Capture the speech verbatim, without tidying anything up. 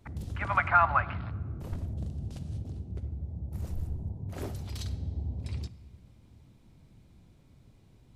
Give him a comm link.